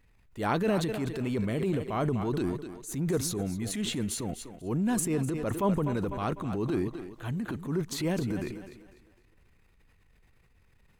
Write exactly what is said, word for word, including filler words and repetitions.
தியாகராஜ கீர்த்தனைய மேடையில பாடும்போது சிங்கர்ஸும் மியூசிஷியன்ஸும் ஒன்னா சேர்ந்து பெர்ஃபார்ம் பண்ணுனத பார்க்கும்போது கண்ணுக்கு குளிர்ச்சியா இருந்தது.